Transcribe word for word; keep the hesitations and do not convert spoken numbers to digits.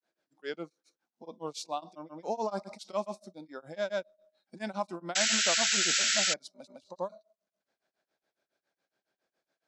creative, or slanting, or all that kind of stuff into your head. And then I have to remind myself, my head is my part.